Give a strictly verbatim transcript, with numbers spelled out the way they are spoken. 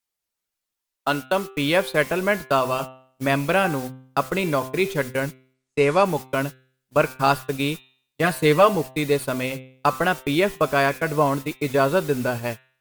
ਅੰਤਮ P F settlement ਦਾਅਵਾ ਮੈਂਬਰਾਂ ਨੂੰ ਆਪਣੀ ਨੌਕਰੀ ਛੱਡਣ, ਸੇਵਾ ਮੁੱਕਣ, ਬਰਖਾਸਤਗੀ ਜਾਂ ਸੇਵਾ ਮੁਕਤੀ ਦੇ ਸਮੇਂ ਆਪਣਾ ਪੀ ਐਫ ਬਕਾਇਆ ਕਢਵਾਉਣ ਦੀ ਇਜਾਜ਼ਤ ਦਿੰਦਾ ਹੈ।